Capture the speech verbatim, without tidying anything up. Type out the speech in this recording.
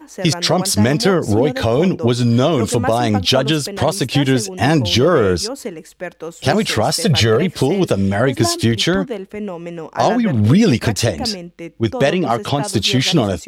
His Trump's mentor, Roy Cohn, was known for buying judges, prosecutors, and jurors. Can we trust a jury pool with America's future? Are we really content with betting our Constitution on a